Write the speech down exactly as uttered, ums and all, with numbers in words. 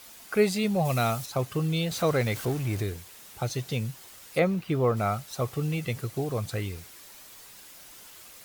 Crazy महना सावथुननि सावरायनायखौ लिरो, फारसेथिं एम. घिबरना सावथुननि देंखोखौ रनसायो।